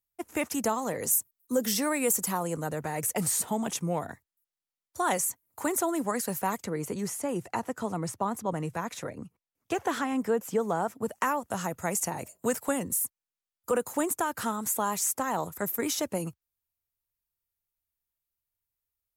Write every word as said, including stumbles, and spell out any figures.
fifty dollars, luxurious Italian leather bags, and so much more. Plus, Quince only works with factories that use safe, ethical, and responsible manufacturing. Get the high-end goods you'll love without the high price tag with Quince. Go to quince.com slash style for free shipping.